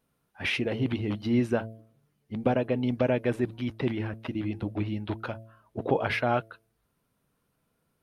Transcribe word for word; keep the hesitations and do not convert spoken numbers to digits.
ashiraho ibihe byiza. imbaraga n'imbaraga ze bwite bihatira ibintu guhinduka uko ashaka